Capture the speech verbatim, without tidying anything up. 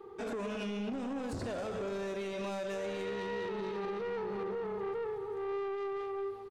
ശബരിമലയിൽ